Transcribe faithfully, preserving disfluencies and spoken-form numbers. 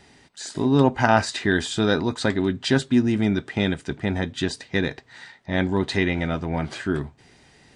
just a little past here, so that it looks like it would just be leaving the pin if the pin had just hit it, and rotating another one through.